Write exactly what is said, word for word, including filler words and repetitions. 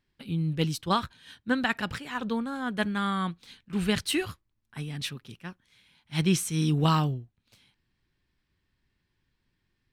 اون بيل هيستوار. من بعد ابخي عرضونا درنا لوفيرتور ايا نشوكيكا هذه سي واو